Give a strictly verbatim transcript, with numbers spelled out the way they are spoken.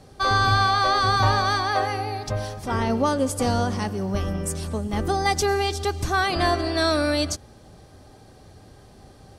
Fly while you still have your wings. We'll never let you reach the point of no return.